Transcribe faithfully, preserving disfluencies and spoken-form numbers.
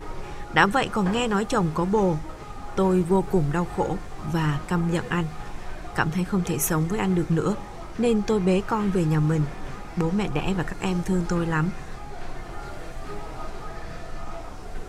Đã vậy còn nghe nói chồng có bồ. Tôi vô cùng đau khổ và căm giận anh. Cảm thấy không thể sống với anh được nữa, nên tôi bế con về nhà mình. Bố mẹ đẻ và các em thương tôi lắm.